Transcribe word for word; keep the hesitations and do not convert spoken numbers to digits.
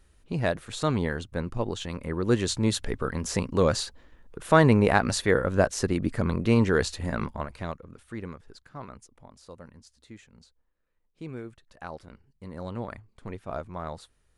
He had for some years been publishing a religious newspaper in Saint Louis, but finding the atmosphere of that city becoming dangerous to him on account of the freedom of his comments upon Southern institutions, he moved to Alton, in Illinois, twenty-five miles